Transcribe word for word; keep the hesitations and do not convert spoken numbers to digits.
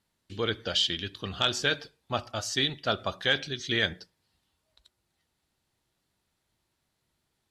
tiġbor it-taxxi li tkun ħalset mat-tqassim tal-pakkett lill-klijent.